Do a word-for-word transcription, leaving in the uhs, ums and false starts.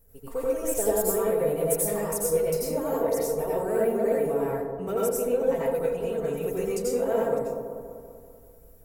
He quickly stops migrating its tracks within two hours without worrying where you are. Most people had quick pain relief within two hours.